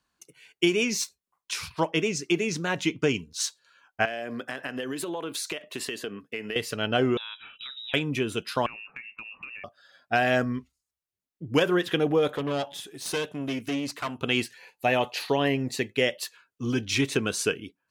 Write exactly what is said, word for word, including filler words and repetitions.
it is it is it is magic beans, um, and, and there is a lot of skepticism in this, and I know Rangers are trying. Um, whether it's going to work or not, certainly these companies, they are trying to get legitimacy